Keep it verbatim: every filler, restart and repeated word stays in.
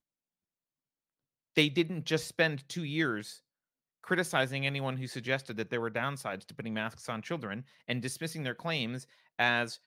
They didn't just spend two years criticizing anyone who suggested that there were downsides to putting masks on children and dismissing their claims as